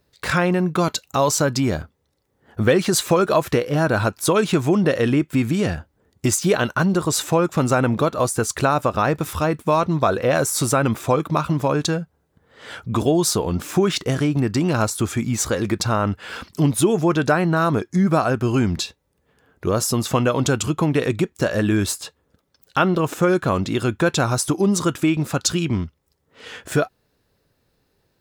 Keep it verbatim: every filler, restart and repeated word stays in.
keinen Gott außer dir. Welches Volk auf der Erde hat solche Wunder erlebt wie wir? Ist je ein anderes Volk von seinem Gott aus der Sklaverei befreit worden, weil er es zu seinem Volk machen wollte? Große und furchterregende Dinge hast du für Israel getan, und so wurde dein Name überall berühmt. Du hast uns von der Unterdrückung der Ägypter erlöst. Andere Völker und ihre Götter hast du unseretwegen vertrieben. Für